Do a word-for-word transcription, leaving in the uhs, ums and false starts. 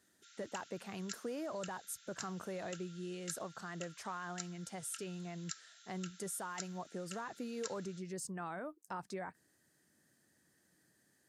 that that became clear, or that's become clear over years of kind of trialing and testing and and deciding what feels right for you? Or did you just know after your